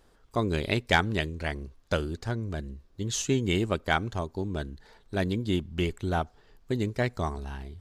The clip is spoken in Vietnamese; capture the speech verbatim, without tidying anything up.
Con người ấy cảm nhận rằng tự thân mình, những suy nghĩ và cảm thọ của mình là những gì biệt lập với những cái còn lại.